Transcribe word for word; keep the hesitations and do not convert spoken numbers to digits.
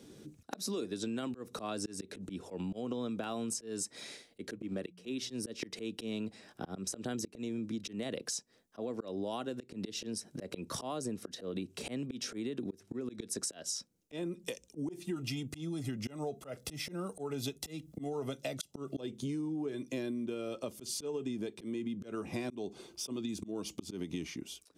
Absolutely. There's a number of causes. It could be hormonal imbalances. It could be medications that you're taking. Um, sometimes it can even be genetics. However, a lot of the conditions that can cause infertility can be treated with really good success. And with your G P, with your general practitioner, or does it take more of an expert like you and, and uh, a facility that can maybe better handle some of these more specific issues?